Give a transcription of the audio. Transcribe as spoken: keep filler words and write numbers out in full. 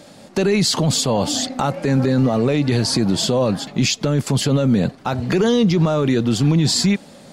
Três consórcios, atendendo à lei de resíduos sólidos, estão em funcionamento. A grande maioria dos municípios